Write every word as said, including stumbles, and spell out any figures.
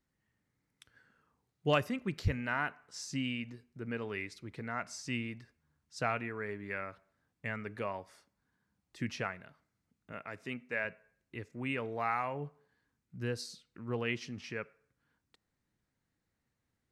Well, I think we cannot cede the Middle East. We cannot cede Saudi Arabia and the Gulf to China. Uh, I think that if we allow this relationship